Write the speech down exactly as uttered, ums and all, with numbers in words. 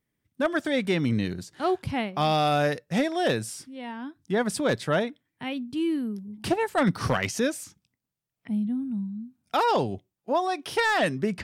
Number three, gaming news. Okay. Uh, hey, Liz. Yeah? You have a Switch, right? I do. Can it run Crysis? I don't know. Oh, well, it can, because